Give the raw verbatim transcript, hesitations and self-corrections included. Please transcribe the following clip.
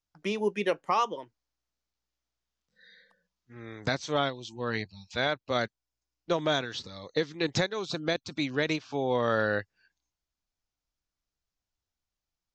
B will be the problem. Mm, that's what I was worried about that, but no matters though. If Nintendo's meant to be ready for